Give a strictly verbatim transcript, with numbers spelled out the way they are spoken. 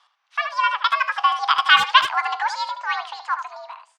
Some dealers have beckoned the possibility that the tariff threat was a negotiating toy when trade talks with neighbors.